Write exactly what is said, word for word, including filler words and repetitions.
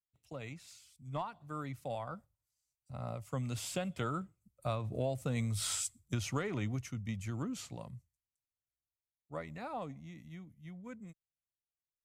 place, not very far uh, from the center of all things Israeli, which would be Jerusalem. Right now, you, you, you wouldn't